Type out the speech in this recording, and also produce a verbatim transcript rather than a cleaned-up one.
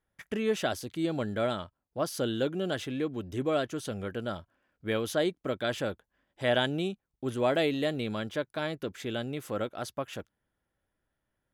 राष्ट्रीय शासकीय मंडळां, वा संलग्न नाशिल्ल्यो बुध्दिबळाच्यो संघटना, वेवसायीक प्रकाशक, हेरांनी उजवाडायिल्ल्या नेमांच्या कांय तपशीलांनी फरक आसपाक शकता.